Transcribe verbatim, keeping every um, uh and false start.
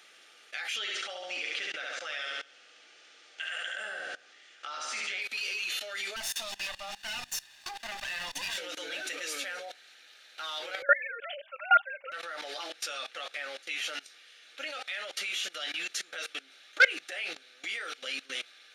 Actually, it's called the Echidna clan. uh, C J B eighty-four U S told me about that. Um, and I'll leave it with a link to his channel. Uh, whenever, whenever I'm allowed to put up annotations. Putting up annotations on YouTube has been pretty dang weird lately.